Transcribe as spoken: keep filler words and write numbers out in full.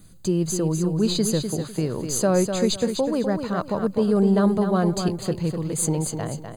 divs or your wishes are fulfilled. So, Trish, before we wrap up, what would be your number one tip for people listening today?